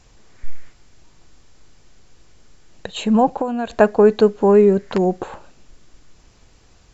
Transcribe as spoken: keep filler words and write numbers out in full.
почему коннор такой тупой ютуб